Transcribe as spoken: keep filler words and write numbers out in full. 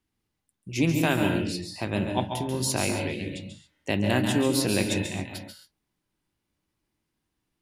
Gene families have an optimal size range that natural selection acts.